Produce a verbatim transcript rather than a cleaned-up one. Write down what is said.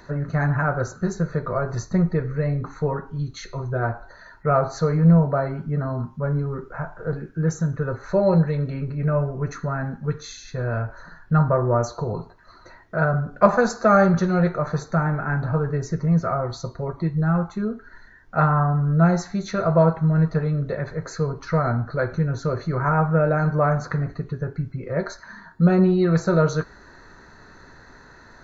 You can have a specific or a distinctive ring for each of that route. So you know by, you know, when you listen to the phone ringing, you know which one, which uh, number was called. Um, office time, generic office time and holiday settings are supported now too. Um, nice feature about monitoring the F X O trunk, like, you know, so if you have uh, landlines connected to the P P X, many resellers